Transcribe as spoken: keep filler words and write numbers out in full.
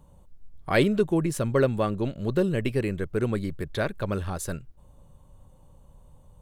ஐந்து கோடி சம்பளம் வாங்கும் முதல் நடிகர் என்ற பெருமையை பெற்றார் கமல்ஹாசன்.